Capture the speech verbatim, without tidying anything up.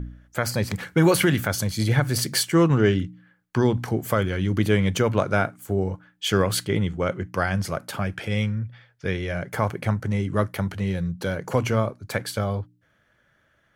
Fascinating. I mean, what's really fascinating is you have this extraordinary broad portfolio. You'll be doing a job like that for Swarovski, and you've worked with brands like Taiping, the uh, carpet company, rug company, and uh, Quadrat, the textile